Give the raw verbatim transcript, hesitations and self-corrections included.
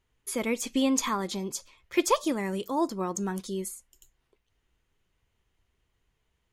considered to be intelligent, particularly Old World monkeys.